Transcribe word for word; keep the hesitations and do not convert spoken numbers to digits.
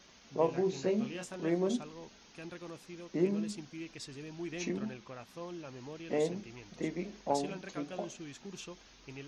La convocatoria sale pues, algo que han reconocido que no les impide que se lleve muy dentro en el corazón, la memoria y los sentimientos. Así lo han recalcado en su discurso en el